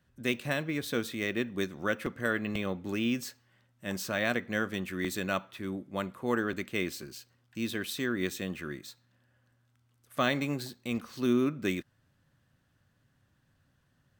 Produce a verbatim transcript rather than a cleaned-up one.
They can be associated with retroperitoneal bleeds and sciatic nerve injuries in up to one quarter of the cases. These are serious injuries. Findings include the